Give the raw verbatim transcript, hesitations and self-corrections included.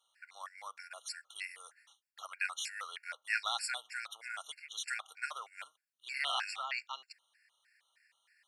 more and more bets keep uh, coming down slowly. But the last five drops, I think you just dropped another one. Yeah, so I, I'm